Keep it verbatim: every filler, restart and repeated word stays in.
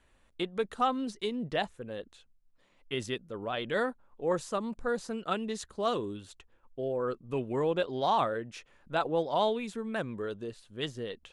It becomes indefinite. Is it the writer, or some person undisclosed, or the world at large that will always remember this visit?